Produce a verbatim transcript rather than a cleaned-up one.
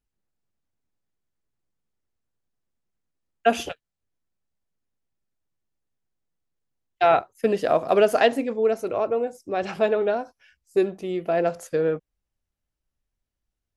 Das stimmt. Ja, finde ich auch. Aber das Einzige, wo das in Ordnung ist, meiner Meinung nach, sind die Weihnachtsfilme.